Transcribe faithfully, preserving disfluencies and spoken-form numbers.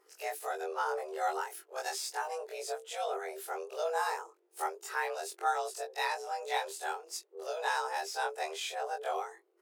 Gift for the mom in your life with a stunning piece of jewelry from Blue Nile. From timeless pearls to dazzling gemstones, Blue Nile has something she'll adore.